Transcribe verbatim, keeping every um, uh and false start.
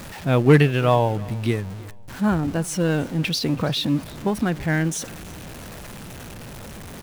Uh, where did it all begin? Huh, that's an interesting question. Both my parents